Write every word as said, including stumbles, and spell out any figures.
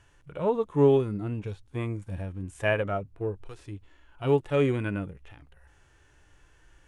But all the cruel and unjust things that have been said about poor pussy I will tell you in another chapter.